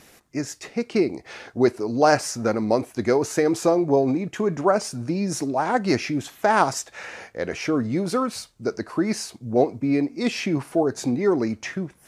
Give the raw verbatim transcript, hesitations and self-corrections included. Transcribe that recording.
is ticking. With less than a month to go, Samsung will need to address these lag issues fast and assure users that the crease won't be an issue for its nearly two